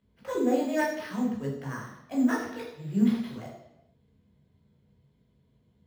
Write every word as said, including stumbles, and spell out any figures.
Delay their account with that and not get used to it.